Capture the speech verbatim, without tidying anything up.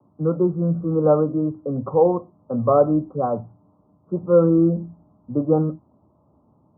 noticing similarities in coat and body types, Schiferi began